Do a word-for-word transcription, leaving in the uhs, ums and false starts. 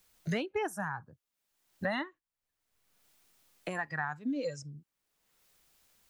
bem pesada, né? Era grave mesmo.